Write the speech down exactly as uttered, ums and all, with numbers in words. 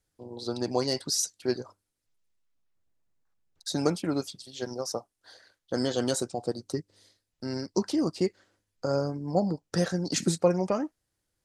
On se donne des moyens et tout, c'est ça que tu veux dire. C'est une bonne philosophie de vie, j'aime bien ça. J'aime bien, j'aime bien cette mentalité. Hum, ok, ok. Euh, moi, mon permis. Je peux te parler de mon permis?